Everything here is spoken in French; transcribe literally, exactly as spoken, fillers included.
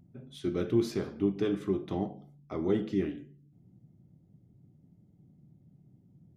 Ce bateau sert d'hôtel flottant à Waikerie.